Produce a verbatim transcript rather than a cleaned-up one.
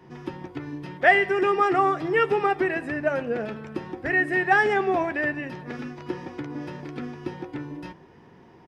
Beidulu mano nyuguma presidente. Presidente mudedi.